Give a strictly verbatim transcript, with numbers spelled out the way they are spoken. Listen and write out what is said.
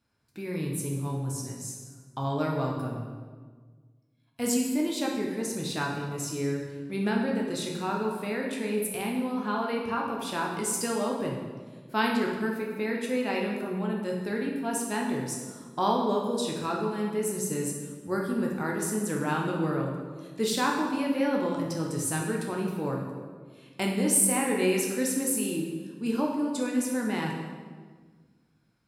Experiencing homelessness. All are welcome. As you finish up your Christmas shopping this year, remember that the Chicago Fair Trade's annual holiday pop-up shop is still open. Find your perfect fair trade item from one of the thirty plus vendors, all local Chicagoland businesses working with artisans around the world. The shop will be available until December twenty-fourth. And this Saturday is Christmas Eve. We hope you'll join us for Math